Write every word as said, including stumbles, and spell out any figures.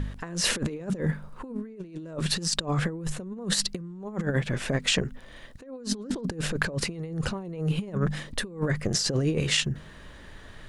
As for the other, who really loved his daughter with the most immoderate affection, there was little difficulty in inclining him to a reconciliation.